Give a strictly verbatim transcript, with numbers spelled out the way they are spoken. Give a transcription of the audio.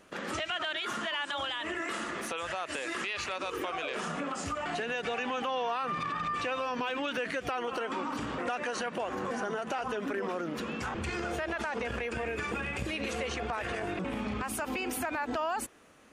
Eva Doris de la nouă an. Sănătate, mie și la toată familia. Ce ne dorim în nouă an? Ceva mai mult decât anul trecut, dacă se pot. Sănătate în primul rând. Sănătate în primul rând, liniște și pace. A să fim sănătoși.